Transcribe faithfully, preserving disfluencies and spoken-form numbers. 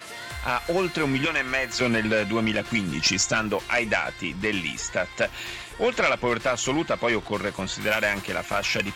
a oltre un milione e mezzo nel duemilaquindici, stando ai dati dell'Istat. Oltre alla povertà assoluta, poi occorre considerare anche la fascia di